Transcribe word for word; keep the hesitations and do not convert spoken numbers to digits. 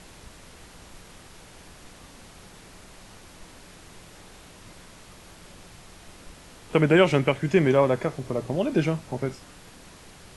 Putain, mais d'ailleurs, je viens de percuter, mais là, la carte, on peut la commander déjà, en fait.